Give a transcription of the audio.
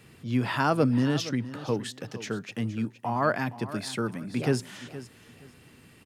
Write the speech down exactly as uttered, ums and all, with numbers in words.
you have a ministry post at the church and you are actively serving, because